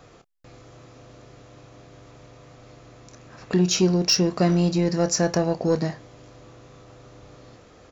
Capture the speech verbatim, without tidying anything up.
включи лучшую комедию двадцатого года